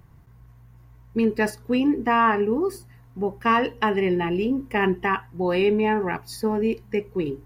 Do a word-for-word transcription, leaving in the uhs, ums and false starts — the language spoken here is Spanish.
Mientras Queen da a luz, vocal Adrenaline canta "Bohemian Rhapsody" de Queen.